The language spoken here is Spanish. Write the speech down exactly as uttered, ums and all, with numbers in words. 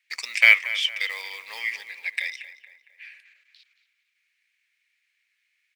encontrarlos, pero no viven en la calle.